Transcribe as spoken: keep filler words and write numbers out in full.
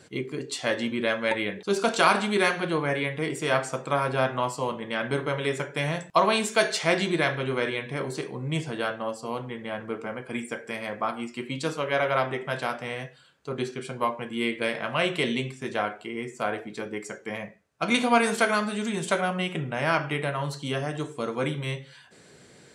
एक छह GB RAM variant. तो इसका चार जीबी रैम का जो वेरिएंट है इसे आप सत्रह हजार नौ सौ निन्यानवे रुपए में ले सकते हैं, और वहीं इसका छह जीबी रैम का जो वेरिएंट है उसे उन्नीस हजार नौ सौ निन्यानवे रुपए में खरीद सकते हैं। बाकी इसके फीचर्स वगैरह अगर आप देखना चाहते हैं तो डिस्क्रिप्शन बॉक्स में दिए गए एम आई के लिंक से जाके सारे फीचर देख सकते हैं। अगली खबर इंस्टाग्राम से जुड़ी। इंस्टाग्राम ने एक नया अपडेट अनाउंस किया है जो फरवरी में